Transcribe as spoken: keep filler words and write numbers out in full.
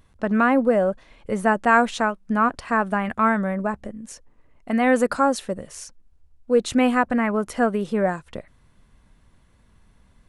But my will is that thou shalt not have thine armour and weapons, and there is a cause for this, which may happen I will tell thee hereafter.